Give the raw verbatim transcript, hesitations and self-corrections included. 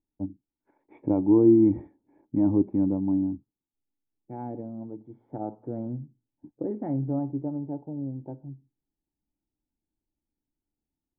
Estragou aí minha rotina da manhã. Caramba, que chato, hein? Pois é, então aqui também tá com, tá com